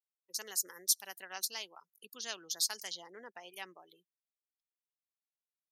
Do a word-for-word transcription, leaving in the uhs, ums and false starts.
amb les mans per a treure'ls l'aigua i poseu-los a saltejar en una paella amb oli.